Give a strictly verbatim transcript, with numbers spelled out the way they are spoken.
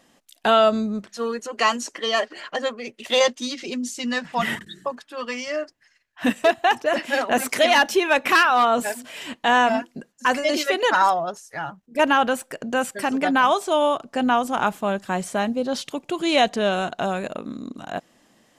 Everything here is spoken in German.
Ähm, So, so ganz kreativ, also wie- kreativ im Sinne von strukturiert Das und im, kreative Chaos. Ähm, ja, das also ich kreative finde, Chaos, ja. genau, das, das Das kann sogar noch. genauso, genauso erfolgreich sein wie das strukturierte äh, ähm,